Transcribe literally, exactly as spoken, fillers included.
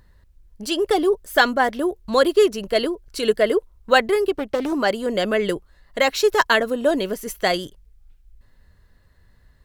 జింకలు, సంబార్లు, మొరిగే జింకలు, చిలుకలు, వడ్రంగి పిట్టలు మరియు నెమళ్లు రక్షిత అడవుల్లో నివసిస్తాయి.